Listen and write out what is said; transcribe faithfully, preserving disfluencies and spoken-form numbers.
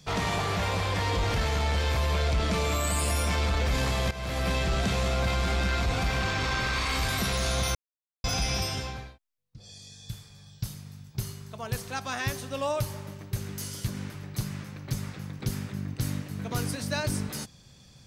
Come on, let's clap our hands to the Lord. Come on, sisters.